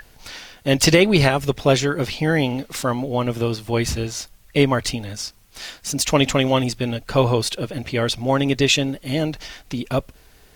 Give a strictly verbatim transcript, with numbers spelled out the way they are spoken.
And today we have the pleasure of hearing from one of those voices, A. Martinez. Since twenty twenty-one, he's been a co-host of N P R's Morning Edition and the Up